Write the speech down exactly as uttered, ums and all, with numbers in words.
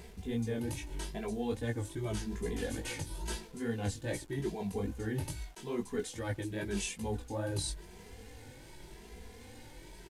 ten damage, and a wall attack of two hundred twenty damage. Very nice attack speed at one point three, low crit strike and damage multipliers.